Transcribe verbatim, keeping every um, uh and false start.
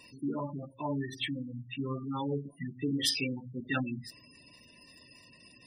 The author always trains your knowledge and figure scale for dummies.